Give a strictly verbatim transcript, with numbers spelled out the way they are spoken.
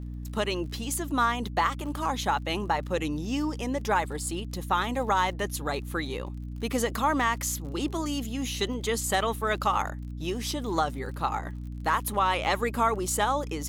Putting peace of mind back in car shopping by putting you in the driver's seat to find a ride that's right for you. Because at CarMax, we believe you shouldn't just settle for a car. You should love your car. That's why every car we sell is